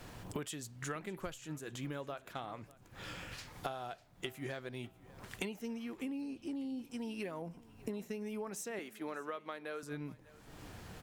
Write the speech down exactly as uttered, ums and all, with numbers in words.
which is drunken questions at gmail dot com. Uh, if you have any anything that you any any any you know anything that you want to say, if you want to rub my nose in